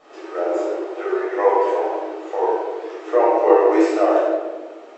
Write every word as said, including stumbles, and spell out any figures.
That's the control from, for, from where we start.